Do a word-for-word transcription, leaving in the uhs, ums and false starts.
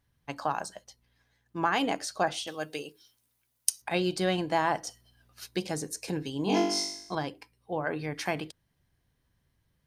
my closet. My next question would be, are you doing that because it's convenient, like, or you're trying to